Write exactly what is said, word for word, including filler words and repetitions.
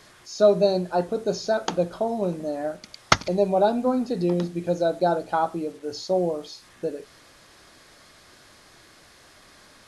So then I put the set, the colon there, and then what I'm going to do is, because I've got a copy of the source that it